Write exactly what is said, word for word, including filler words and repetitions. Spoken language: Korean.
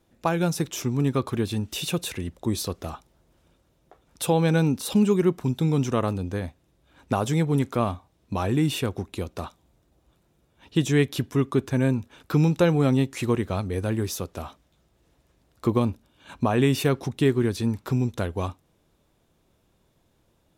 빨간색 줄무늬가 그려진 티셔츠를 입고 있었다. 처음에는 성조기를 본뜬 건 줄 알았는데 나중에 보니까 말레이시아 국기였다. 희주의 깃불 끝에는 금음달 모양의 귀걸이가 매달려 있었다. 그건 말레이시아 국기에 그려진 금음달과